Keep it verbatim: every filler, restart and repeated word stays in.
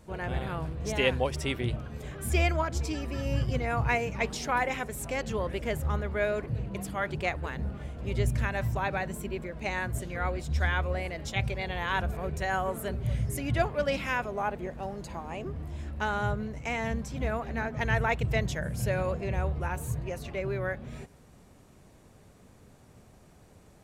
When I'm at home. Yeah. Stay and watch T V. Stay and watch T V. You know, I, I try to have a schedule because on the road, it's hard to get one. You just kind of fly by the seat of your pants and you're always traveling and checking in and out of hotels. And so you don't really have a lot of your own time. Um, and, you know, and I, and I like adventure. So, you know, last yesterday we were